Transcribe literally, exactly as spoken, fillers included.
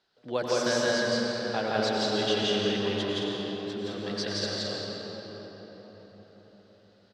What sense out of this relationship to make sense?